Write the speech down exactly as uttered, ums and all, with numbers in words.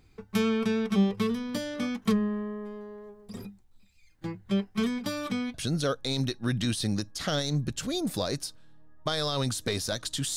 Options are aimed at reducing the time between flights by allowing SpaceX to